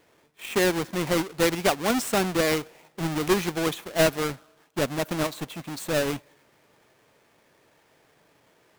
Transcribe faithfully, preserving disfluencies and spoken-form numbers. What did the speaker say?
shared with me, hey, David, you got one Sunday and you lose your voice forever. You have nothing else that you can say.